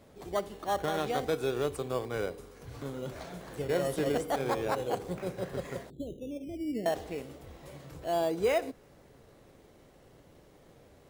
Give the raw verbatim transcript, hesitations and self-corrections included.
Ուղղակի կատարյալ։ Քան ձեր ծնողները։ Եվ սիլիստերը յա։ Ծնողների հերթին։ Եվ